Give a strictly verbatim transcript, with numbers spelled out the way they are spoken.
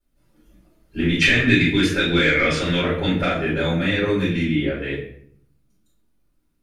Le vicende di questa guerra sono raccontate da Omero nell'Iliade.